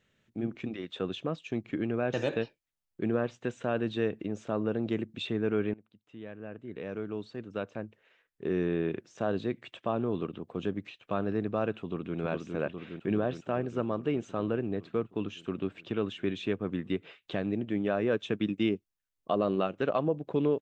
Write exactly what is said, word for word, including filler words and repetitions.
Mümkün değil, çalışmaz. Çünkü üniversite Sebep? üniversite sadece insanların gelip bir şeyler öğrenip gittiği yerler değil. Eğer öyle olsaydı zaten e, sadece kütüphane olurdu. Koca bir kütüphaneden ibaret olurdu üniversiteler. Üniversite aynı zamanda insanların network oluşturduğu, fikir alışverişi yapabildiği, kendini dünyaya açabildiği alanlardır. Ama bu konu